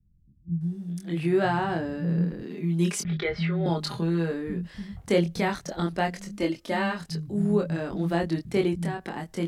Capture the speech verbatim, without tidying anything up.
lieu à euh, une explication entre euh, telle carte impacte telle carte, ou euh, on va de telle étape à telle